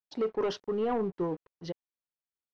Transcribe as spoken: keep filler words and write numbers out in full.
li corresponia un tub,